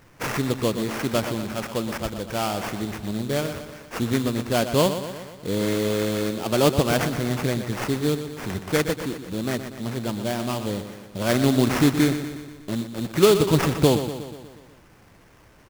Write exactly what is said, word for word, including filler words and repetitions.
עשרים דקות, יש סיבה שהוא נכנס כל משחק דקה שבעים שמונים בערך, שבעים במקרה הטוב, אבל עוד פעם, היה שם את העניין של האינטנסיביות, שזה קטע, באמת, כמו שגם ראי אמר וראינו מול סיטי, הם כאילו בכושר טוב.